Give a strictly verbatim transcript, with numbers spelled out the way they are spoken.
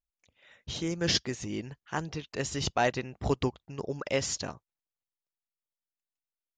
Chemisch gesehen handelt es sich bei den Produkten um Ester.